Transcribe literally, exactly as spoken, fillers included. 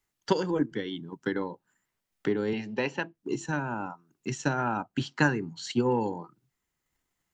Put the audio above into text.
todo es golpe ahí, ¿no? Pero, pero es, da esa, esa, esa pizca de emoción.